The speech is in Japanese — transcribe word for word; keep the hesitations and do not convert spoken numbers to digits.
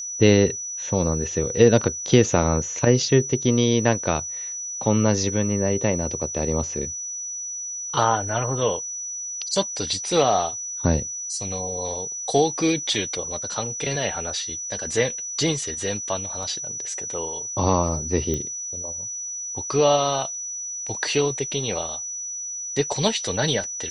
で、そうなんですよ。え、なんか、ケイさん、最終的になんか、こんな自分になりたいなとかってあります？ああ、なるほど。ちょっと実は、はい。その、航空宇宙とはまた関係ない話、なんか全、人生全般の話なんですけど、ああ、ぜひ。その、僕は、目標的には、で、この人何やって